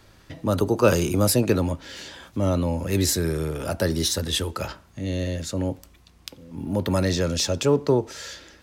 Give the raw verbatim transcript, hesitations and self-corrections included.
まあ、どこかいませんけども、まあ、あの恵比寿あたりでしたでしょうか、えー、その元マネージャーの社長と